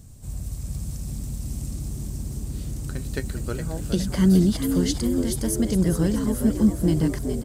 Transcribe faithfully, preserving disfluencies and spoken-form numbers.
Ich kann mir nicht vorstellen, dass das mit dem Geröllhaufen unten in der Kabine